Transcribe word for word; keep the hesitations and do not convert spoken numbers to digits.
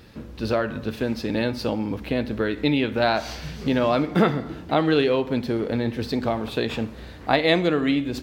desire to defend Saint Anselm of Canterbury, any of that, you know, I'm I'm really open to an interesting conversation. I am going to read this